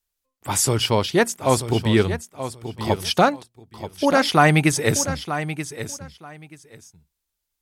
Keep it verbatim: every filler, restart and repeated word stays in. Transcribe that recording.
Was soll Schorsch jetzt ausprobieren? Jetzt ausprobieren? Kopfstand, Kopfstand oder schleimiges Essen? Oder schleimiges Essen?